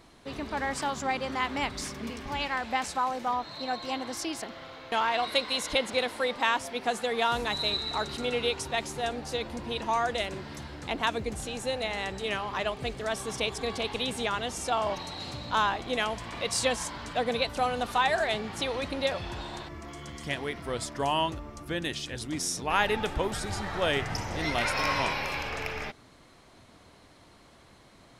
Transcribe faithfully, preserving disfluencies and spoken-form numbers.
We can put ourselves right in that mix and be playing our best volleyball, you know, at the end of the season. You know, I don't think these kids get a free pass because they're young. I think our community expects them to compete hard and, and have a good season. And, you know, I don't think the rest of the state's going to take it easy on us. So, uh, you know, it's just they're going to get thrown in the fire and see what we can do. Can't wait for a strong finish as we slide into postseason play in less than a month.